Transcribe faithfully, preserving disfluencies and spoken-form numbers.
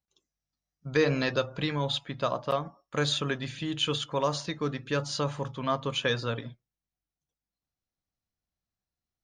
Venne dapprima ospitata presso l'edificio scolastico di piazza Fortunato Cesari.